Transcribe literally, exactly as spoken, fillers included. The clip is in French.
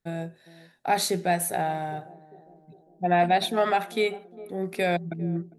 Euh, ah, je sais pas, ça, ça m'a vachement marqué. Donc, euh,